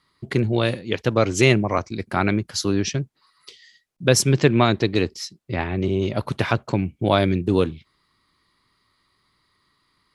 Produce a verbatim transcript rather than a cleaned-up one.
ممكن هو يعتبر زين مرات الايكونوميك سوليوشن، بس مثل ما انت قلت يعني اكو تحكم هوايه من دول